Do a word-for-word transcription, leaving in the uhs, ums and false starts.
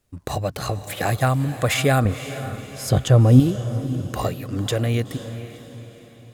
भवतः व्यायामं पश्यामि, स च मयि भयं जनयति।